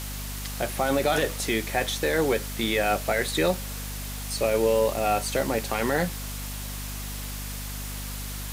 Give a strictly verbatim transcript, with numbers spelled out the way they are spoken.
I finally got it to catch there with the uh, fire steel. So I will uh, start my timer.